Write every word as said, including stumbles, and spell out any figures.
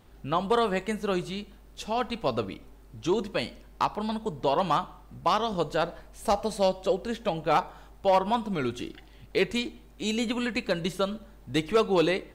Number of vacancy रही छटी पदवी जो आपण मानक दरमा बार हजार सातश चौतीस टंका पर मंथ मिलूची। एठी इलिजिबिलिटी कंडीशन देखा गले